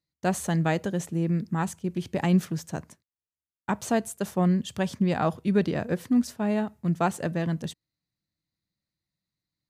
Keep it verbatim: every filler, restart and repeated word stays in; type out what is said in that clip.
das sein weiteres Leben maßgeblich beeinflusst hat. Abseits davon sprechen wir auch über die Eröffnungsfeier und was er während der